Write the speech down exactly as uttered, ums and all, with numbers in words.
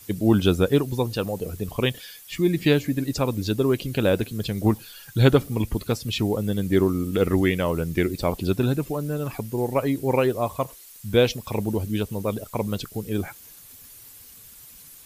والجزائر وبزاف تاع المواضيع وحدين اخرين شويه اللي فيها شويه ديال الاثاره ديال الجدل. ولكن كالعاده كما تنقول الهدف من البودكاست ماشي هو اننا نديروا الروينه ولا نديروا اثاره الجدل، الهدف هو اننا نحضروا الراي والراي الاخر باش نقربوا لواحد وجهه نظر اللي اقرب ما تكون الى الحق.